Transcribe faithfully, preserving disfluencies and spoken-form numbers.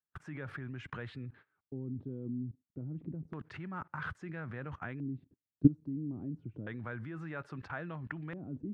achtziger-Filme sprechen. Und ähm, dann habe ich gedacht, so Thema achtziger wäre doch eigentlich das Ding, mal einzusteigen, weil wir sie ja zum Teil noch, du mehr als ich,